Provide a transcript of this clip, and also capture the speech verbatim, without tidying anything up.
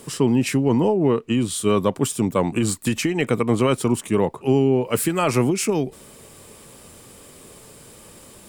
слышал ничего нового из, допустим, там, из течения, которое называется русский рок. У Афина же вышел